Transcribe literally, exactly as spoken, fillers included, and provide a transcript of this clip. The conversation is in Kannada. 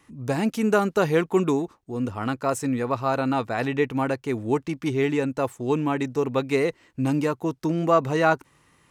ಬ್ಯಾಂಕಿಂದ ಅಂತ ಹೇಳ್ಕೊಂಡು ಒಂದ್ ಹಣಕಾಸಿನ್ ವ್ಯವಹಾರನ ವ್ಯಾಲಿಡೇಟ್ ಮಾಡಕ್ಕೆ ಒ.ಟಿ.ಪಿ. ಹೇಳಿ ಅಂತ ಫೋನ್ ಮಾಡಿದ್ದೋರ್ ಬಗ್ಗೆ ನಂಗ್ಯಾಕೋ ತುಂಬಾ ಭಯ ಆಗ್..